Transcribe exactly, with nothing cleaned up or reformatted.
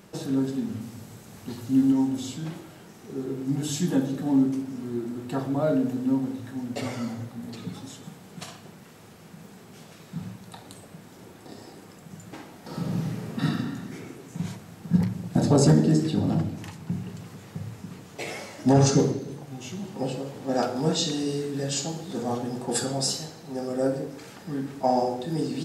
C'est l'âge des nuits. Donc le nord, le sud, euh, le sud indiquant le, le, le karma et le nord indiquant le karma. La troisième question, là. Bonjour. Bonjour. Bonjour. Voilà, moi j'ai eu la chance d'avoir une conférencière, une homologue, oui. En deux mille huit.